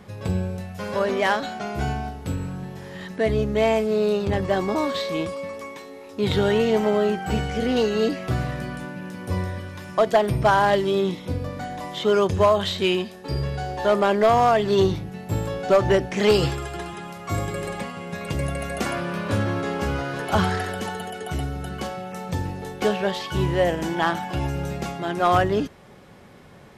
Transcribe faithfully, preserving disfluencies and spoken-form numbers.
Olhar perimeni na damosi, izoimu ipikri, όταν πάλι σου ρουπώσει το Μανώλη το μπεκρί. Αχ, ποιος μας κυβερνά, Μανώλη?